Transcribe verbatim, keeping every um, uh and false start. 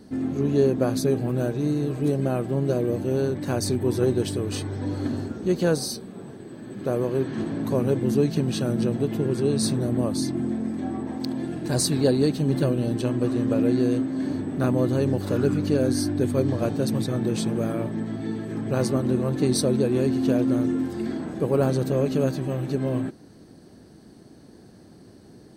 روی بحث‌های هنری روی مردم در واقع تاثیرگذاری داشته باشه. یکی از در واقع کارهای بزرگی که میشه انجام داد تو حوزه سینماست. تصویرگریایی که میتونیم انجام بدیم برای نمادهای مختلفی که از دفاع مقدس مثلا داشتیم و رزمندگان که ایثارگریایی که کردن، به قول حضرت آقا که وقتی میگن که ما